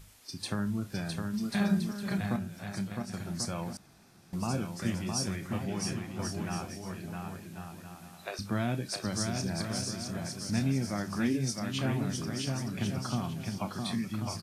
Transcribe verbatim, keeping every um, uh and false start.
to turn within, turn within and to confront, and confront of themselves might have previously avoided or denied. As Brad expresses next, many of our greatest challenges can become opportunities